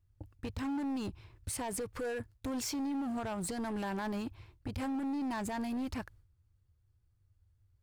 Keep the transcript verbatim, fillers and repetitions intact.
बिथांमोननि फिसाजोफोर तुलसीनि महराव जोनोम लानानै बिथांमोननि नाजानायनि थाखाय